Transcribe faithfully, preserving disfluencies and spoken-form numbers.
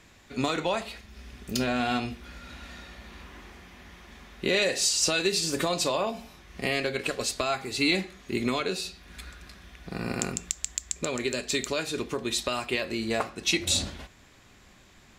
Motorbike. Um, yes, so this is the console, and I've got a couple of sparkers here, the igniters. Um, don't want to get that too close, it'll probably spark out the, uh, the chips.